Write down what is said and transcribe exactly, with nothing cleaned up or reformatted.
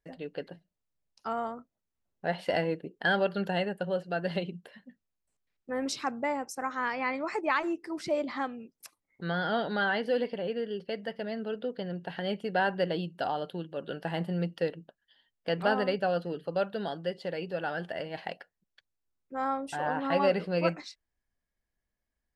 بدري وكده. اه. وحشة قوي دي، انا برضو امتحاناتي هتخلص بعد العيد. ما مش حباها بصراحة، يعني الواحد يعيك وشايل هم. ما اه ما عايزه اقولك العيد اللي فات ده كمان برضو كان امتحاناتي بعد العيد على طول، برضو امتحانات الميد تيرم كانت بعد اه. العيد على طول، فبرضو ما قضيتش العيد ولا عملت اي حاجه. ما مش آه، ما حاجه هو رخمه جدا. وحش.